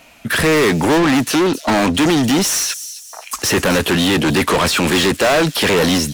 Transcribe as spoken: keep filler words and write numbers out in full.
Créé Grow Little en deux mille dix. C'est un atelier de décoration végétale qui réalise